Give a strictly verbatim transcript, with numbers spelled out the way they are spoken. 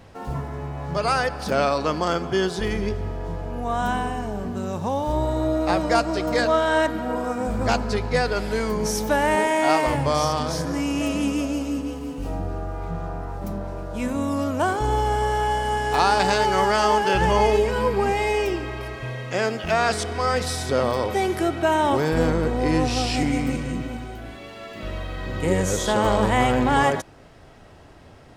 But I tell them I'm busy. While the whole I've got to get, got to get a new alibi. Asleep. You lie. I hang around at home awake and ask myself, think about where is she? Guess, Guess I'll, I'll hang my.